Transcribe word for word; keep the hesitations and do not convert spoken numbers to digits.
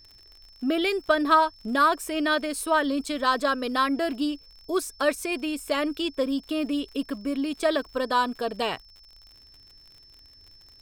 मिलिंद पनहा नागसेना दे सोआलें च राजा मेनांडर गी उस अरसे दी सैनकी तरीकें दी इक बिरली झलक प्रदान करदा ऐ।